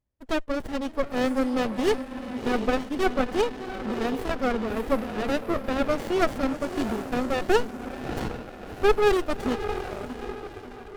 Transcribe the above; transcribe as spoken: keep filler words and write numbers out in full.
एउटा कोठारीको आँगनमा दीप र बाहिरपट्टि भान्साघर भएको भाडाको आवासीय सम्पत्ति भित्ताबाट कोठारीको थियो।